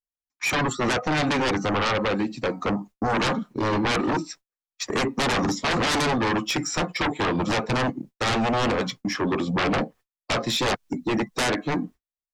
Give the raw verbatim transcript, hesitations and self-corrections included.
Bir şey olursa zaten hallederiz. Hemen arabayla iki dakika uğrar, e, varırız. İşte etler alırız falan. Öğlene doğru çıksak çok iyi olur. Zaten hem daha yeni yeni acıkmış oluruz böyle. Ateşi yaktık, yedik derken